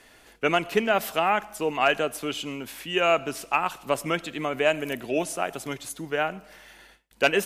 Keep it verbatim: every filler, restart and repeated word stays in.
Wenn man Kinder fragt, so im Alter zwischen vier bis acht, was möchtet ihr mal werden, wenn ihr groß seid, was möchtest du werden? Dann ist